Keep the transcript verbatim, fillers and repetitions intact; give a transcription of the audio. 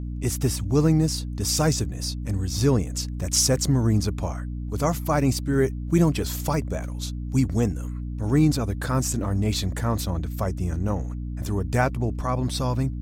It's this willingness, decisiveness, and resilience that sets Marines apart. With our fighting spirit, we don't just fight battles, we win them. Marines are the constant our nation counts on to fight the unknown. And through adaptable problem solving,